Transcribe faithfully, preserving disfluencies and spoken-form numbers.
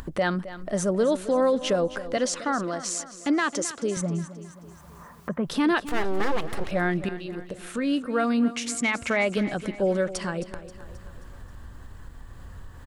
them as a little floral joke that is harmless and not displeasing. But they cannot for a moment compare in beauty with the free-growing snapdragon of the older type.